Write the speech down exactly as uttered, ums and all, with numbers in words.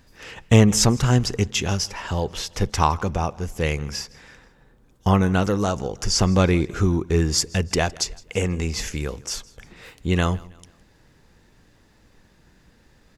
And sometimes it just helps to talk about the things on another level to somebody who is adept in these fields, you know?